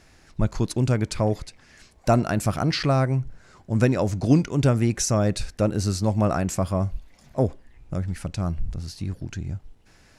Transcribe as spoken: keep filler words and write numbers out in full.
mal kurz untergetaucht, dann einfach anschlagen. Und wenn ihr auf Grund unterwegs seid, dann ist es nochmal einfacher. Oh, da habe ich mich vertan. Das ist die Route hier.